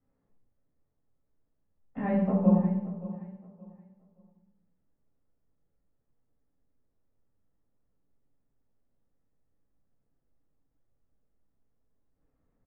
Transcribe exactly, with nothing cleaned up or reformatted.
Ai, tão bom.